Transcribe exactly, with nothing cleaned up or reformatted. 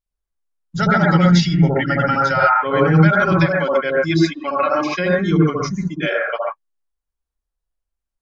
Giocano con il cibo prima di mangiarlo e non perdono tempo a divertirsi con ramoscelli o con ciuffi d'erba.